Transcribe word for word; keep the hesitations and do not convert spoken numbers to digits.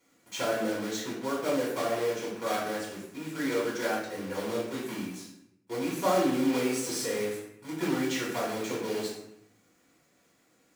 Chime members who work on their financial progress with fee-free overdraft and no monthly fees. When you find new ways to save, you can reach your financial goals